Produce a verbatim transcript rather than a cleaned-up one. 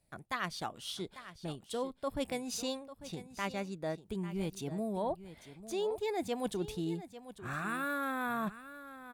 大小事，每周都会更新，请大家记得订阅节目哦。今天的节目主题啊。